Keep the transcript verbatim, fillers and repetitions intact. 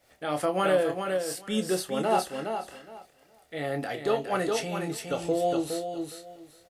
Now, if I want to speed this one up, and I don't want to change the holes